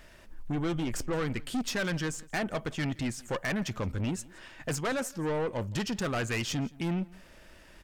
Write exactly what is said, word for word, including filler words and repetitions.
We will be exploring the key challenges and opportunities for energy companies, as well as the role of digitalization in